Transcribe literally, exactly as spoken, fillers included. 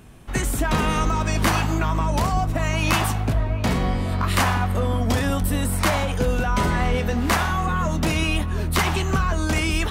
This time I've been putting on my war paint. I have a will to stay alive, and now